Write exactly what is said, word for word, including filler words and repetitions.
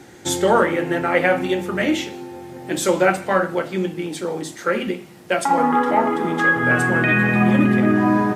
story, and then I have the information. And so that's part of what human beings are always trading. That's why we talk to each other. That's why we can communicate.